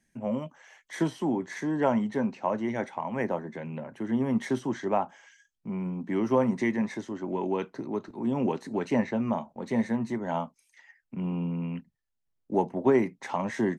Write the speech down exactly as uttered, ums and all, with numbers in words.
从吃素吃这样一阵调节一下肠胃倒是真的，就是因为你吃素食吧，嗯，比如说你这一阵吃素食，我我我我因为我我健身嘛，我健身基本上，嗯，我不会尝试